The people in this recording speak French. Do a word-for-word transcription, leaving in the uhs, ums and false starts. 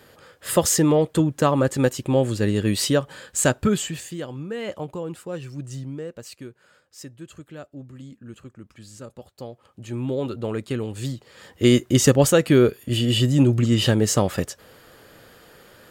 forcément, tôt ou tard, mathématiquement, vous allez réussir. Ça peut suffire, mais, encore une fois, je vous dis mais, parce que ces deux trucs-là oublient le truc le plus important du monde dans lequel on vit. Et, et c'est pour ça que j'ai, j'ai dit n'oubliez jamais ça, en fait.